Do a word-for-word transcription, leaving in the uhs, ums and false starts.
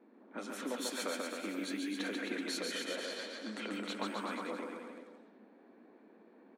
As a philosopher, he was a utopian socialist, influenced by Hegel.